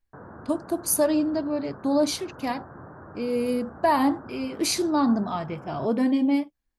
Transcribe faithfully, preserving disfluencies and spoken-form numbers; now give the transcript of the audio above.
Topkapı Sarayı'nda böyle dolaşırken e, ben e, ışınlandım adeta o döneme.